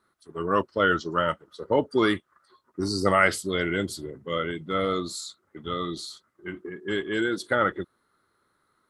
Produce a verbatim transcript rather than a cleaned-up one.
So there were no players around him. So hopefully this is an isolated incident, but it does, it does, it, it, it is kind of